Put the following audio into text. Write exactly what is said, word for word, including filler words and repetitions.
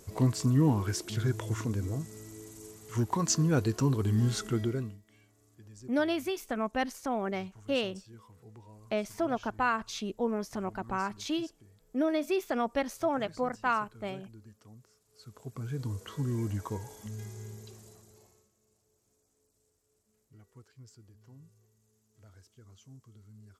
En continuant à respirer profondément, vous continuez à détendre les muscles de la nuque. Non esistono persone che eh, sono capaci o non sono capaci, non esistono persone portate se propager dans tout le haut du corps. La poitrine se détend, la respiration peut devenir